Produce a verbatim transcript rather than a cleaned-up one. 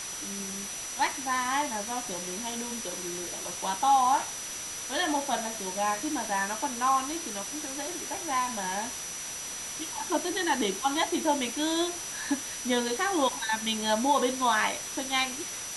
rách da ấy là do kiểu mình hay đun kiểu mình lửa nó quá to ấy. Với là một phần là kiểu gà khi mà gà nó còn non ấy thì nó cũng sẽ dễ bị rách da mà. Thôi tất nhiên là để ngon nhất thì thôi mình cứ nhờ người khác luộc, là mình mua ở bên ngoài cho nhanh.